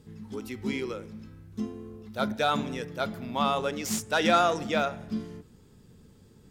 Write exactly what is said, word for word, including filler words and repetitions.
Хоть и было тогда мне так мало, не стоял я